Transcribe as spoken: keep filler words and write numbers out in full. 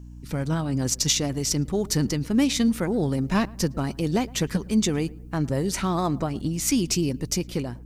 for allowing us to share this important information for all impacted by electrical injury and those harmed by E C T in particular.